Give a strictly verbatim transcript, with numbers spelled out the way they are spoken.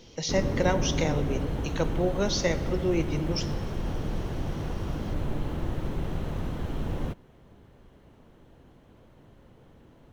de set graus Kelvin i que puga ser produït industrialment